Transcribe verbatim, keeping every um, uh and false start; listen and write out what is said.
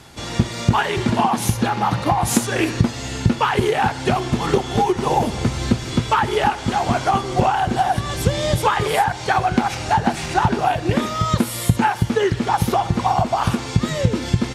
Maingos na makosi, bayad ang ulo-ulo, bayad na walang wala, bayad na walang talasalwali, estil ka sokoma.